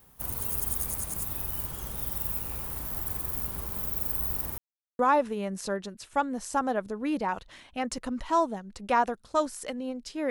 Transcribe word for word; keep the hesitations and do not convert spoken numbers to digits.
drive the insurgents from the summit of the redoubt and to compel them to gather close in the interior